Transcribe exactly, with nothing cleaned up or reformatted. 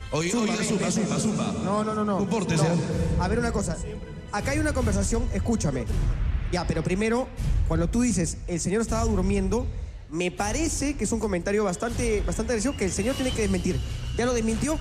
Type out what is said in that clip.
Oye, zumba, oye, zumba, zumba, zumba. No, no, no, no. Compórtese. No. A ver, una cosa. Acá hay una conversación, escúchame. Ya, pero primero, cuando tú dices, el señor estaba durmiendo, me parece que es un comentario bastante, bastante agresivo que el señor tiene que desmentir. ¿Ya lo desmintió?